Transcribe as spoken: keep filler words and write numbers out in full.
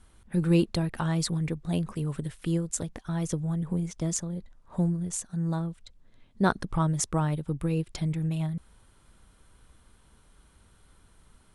Her great dark eyes wander blankly over the fields like the eyes of one who is desolate, homeless, unloved, not the promised bride of a brave, tender man.